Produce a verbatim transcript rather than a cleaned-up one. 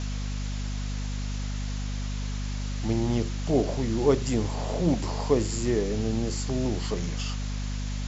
мне похую один худ хозяина не слушаешь